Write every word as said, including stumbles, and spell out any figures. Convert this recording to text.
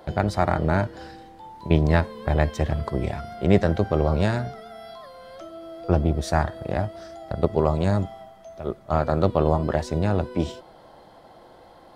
kan sarana minyak pelet jaran goyang. Ini tentu peluangnya lebih besar ya. Tentu peluangnya tentu peluang berhasilnya lebih